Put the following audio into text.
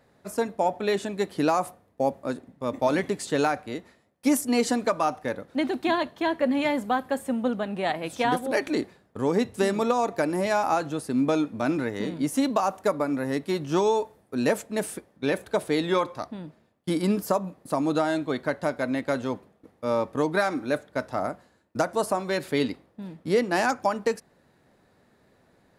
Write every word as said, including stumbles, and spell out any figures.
Percent population के खिलाफ politics चला के किस नेशन का बात कर रहे हो? नहीं तो क्या क्या कन्हैया इस बात का सिंबल बन गया है क्या? डेफिनेटली रोहित वेमुला और कन्हैया आज जो सिंबल बन रहे इसी बात का बन रहे कि जो लेफ्ट ने लेफ्ट का फेलियर था कि इन सब समुदायों को इकट्ठा करने का जो प्रोग्राम लेफ्ट का था, दैट वाज समवेयर फेलिंग। ये नया कॉन्टेक्स्ट